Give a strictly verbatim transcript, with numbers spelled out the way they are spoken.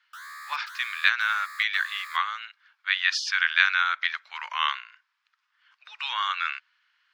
واختم لنا بالإيمان ve yessir lena bil Kur'an. Bu duanın